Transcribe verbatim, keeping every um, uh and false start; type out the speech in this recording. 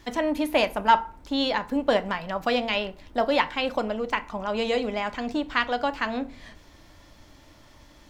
เวอร์ชันพิเศษสำหรับที่เพิ่งเปิดใหม่เนาะเพราะยังไงเราก็อยากให้คนมารู้จักของเราเยอะๆอยู่แล้วทั้งที่พักแล้วก็ทั้ง